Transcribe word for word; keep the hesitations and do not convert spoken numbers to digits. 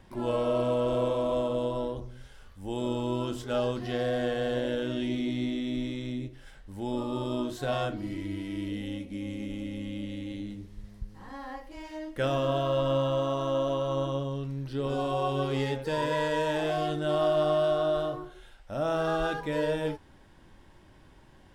Quo vos lauderi, vos amigi, can gioia eterna, aquel